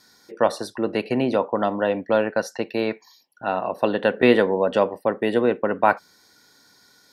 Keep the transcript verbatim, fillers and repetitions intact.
প্রসেসগুলো দেখে নিই, যখন আমরা এমপ্লয়ারের কাছ থেকে অফার লেটার পেয়ে যাব বা জব অফার পেয়ে যাব, এরপরে বাকি